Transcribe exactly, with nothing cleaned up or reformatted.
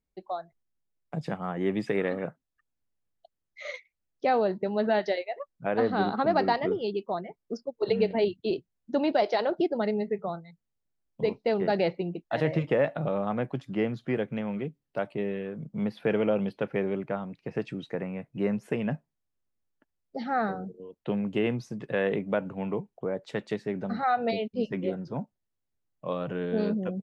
कौन है। अच्छा हाँ, ये भी सही रहेगा। क्या बोलते हो, मजा आ जाएगा ना। अरे हाँ, हमें बिल्कुल बताना बिल्कुल। नहीं है ये कौन है, उसको बोलेंगे हम्म। भाई कि तुम ही पहचानो कि तुम्हारे में से कौन है। देखते हैं ओके। उनका गैसिंग कितना अच्छा ठीक है, रहेगा। अ, हमें कुछ गेम्स भी रखने होंगे ताकि मिस फेयरवेल और मिस्टर फेयरवेल का हम कैसे चूज करेंगे, गेम्स से ही ना। हाँ। तो तुम गेम्स एक बार ढूंढो, कोई अच्छे अच्छे से एकदम हाँ मैं ठीक से है। गेम्स हो। और हम्म तब हम्म।